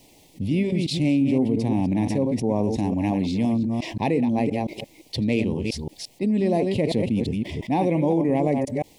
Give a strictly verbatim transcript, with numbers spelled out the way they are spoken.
Views change over time, and I tell people all the time, when I was young, I didn't like tomatoes. Didn't really like ketchup either. Now that I'm older, I like